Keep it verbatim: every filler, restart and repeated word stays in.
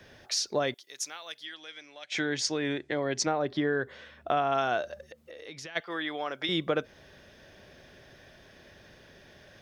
Like, it's not like you're living luxuriously, or it's not like you're uh, exactly where you want to be, but